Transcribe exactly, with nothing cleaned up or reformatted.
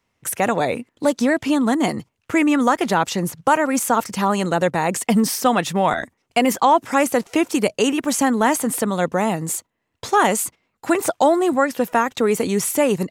getaway, like European linen, premium luggage options, buttery soft Italian leather bags, and so much more. And is all priced at fifty to eighty percent less than similar brands. Plus, Quince only works with factories that use safe and